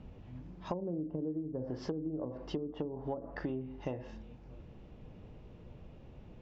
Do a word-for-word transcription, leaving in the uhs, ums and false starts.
How many calories does a serving of Teochew Huat Kueh have?